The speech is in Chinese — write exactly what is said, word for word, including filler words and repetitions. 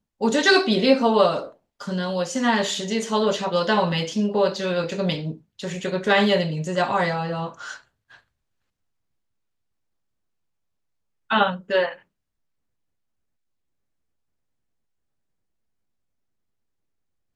我觉得这个比例和我可能我现在实际操作差不多，但我没听过就有这个名，就是这个专业的名字叫二幺幺。嗯，对，